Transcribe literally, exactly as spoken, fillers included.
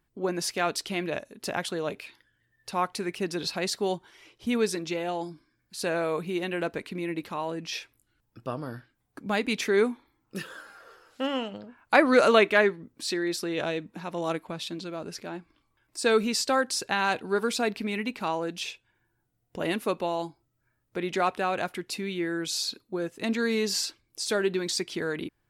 when the scouts came to, to actually like talk to the kids at his high school, he was in jail. So he ended up at community college. Bummer. Might be true. I really like, I seriously, I have a lot of questions about this guy. So he starts at Riverside Community College playing football, but he dropped out after two years with injuries, started doing security.